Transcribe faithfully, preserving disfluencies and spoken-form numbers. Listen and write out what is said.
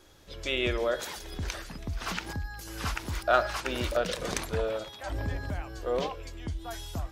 speed or at the end of the road.